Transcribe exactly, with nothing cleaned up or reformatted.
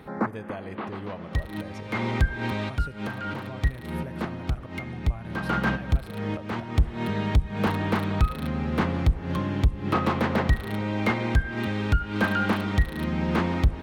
Miten tää liittyy juomatuotteisiin? Sitten vaan niin, flexaaminen tarkoittaa mun painimassa.